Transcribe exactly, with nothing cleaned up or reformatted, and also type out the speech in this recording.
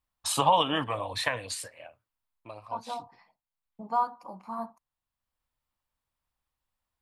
时候的日本偶像有谁啊？蛮好好像奇的。我不知道，我不知道